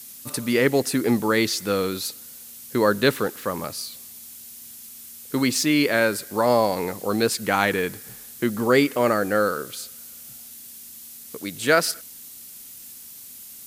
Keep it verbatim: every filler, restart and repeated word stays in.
to be able to embrace those who are different from us, who we see as wrong or misguided, who grate on our nerves. But we just